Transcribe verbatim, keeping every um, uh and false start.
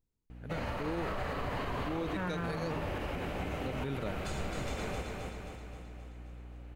है ना, तो वो दिक्कत है, मिल रहा है।